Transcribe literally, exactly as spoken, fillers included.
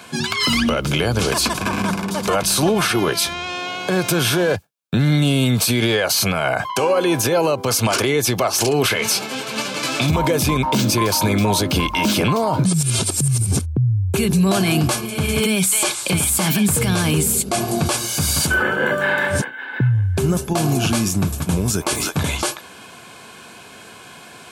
Подглядывать? Подслушивать? Это же неинтересно. То ли дело посмотреть и послушать. Магазин интересной музыки и кино. Good morning. This is Seven Skies. Наполни жизнь музыкой.